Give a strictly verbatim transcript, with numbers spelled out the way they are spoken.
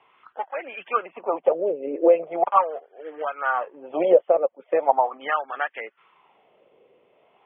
Kwa kweli ikiwa ni siku ya uchaguzi, wengi wao wanazuia sana kusema maoni yao, manake